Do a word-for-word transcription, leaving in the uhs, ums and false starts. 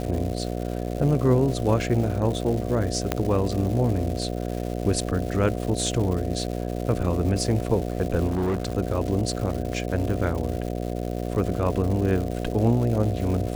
evenings, and the girls washing the household rice at the wells in the mornings whispered dreadful stories of how the missing folk had been lured to the goblin's cottage and devoured, for the goblin lived only on human